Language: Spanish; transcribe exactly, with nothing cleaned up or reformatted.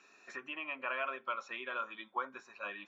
que se tienen que encargar de perseguir a los delincuentes es la